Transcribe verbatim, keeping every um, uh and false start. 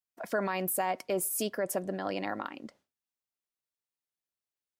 for mindset is Secrets of the Millionaire Mind.